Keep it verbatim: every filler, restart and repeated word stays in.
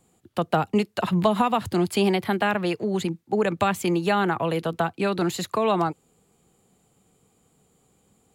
tota, nyt havahtunut siihen, että hän tarvii uusi, uuden passin, niin Jaana oli tota, joutunut siis kolmaan